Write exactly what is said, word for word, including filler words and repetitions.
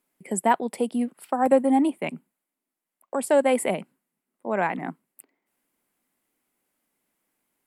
because that will take you farther than anything. Or so they say. What do I know?